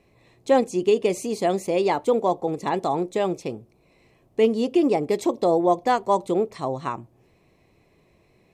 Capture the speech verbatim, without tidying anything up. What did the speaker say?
將自己嘅思想寫入中國共產黨章程，並以驚人嘅速度獲得各種頭銜。